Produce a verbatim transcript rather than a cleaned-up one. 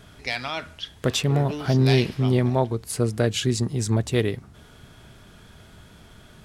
Почему они не могут создать жизнь из материи?